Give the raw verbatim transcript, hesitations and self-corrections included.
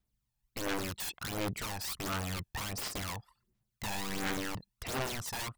and redress my past self and tell myself